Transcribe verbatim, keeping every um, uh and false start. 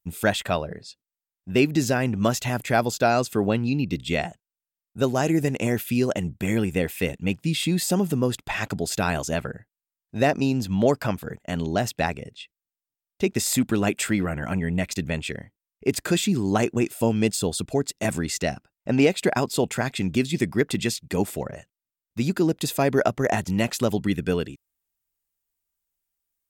and fresh colors. They've designed must-have travel styles for when you need to jet. The lighter-than-air feel and barely-there fit make these shoes some of the most packable styles ever. That means more comfort and less baggage. Take the super light Tree Runner on your next adventure. Its cushy, lightweight foam midsole supports every step, and the extra outsole traction gives you the grip to just go for it. The eucalyptus fiber upper adds next-level breathability.